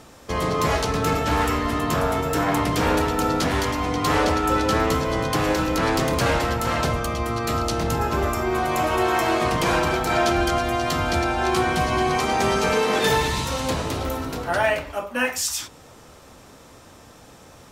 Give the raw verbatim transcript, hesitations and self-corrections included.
All right, up next.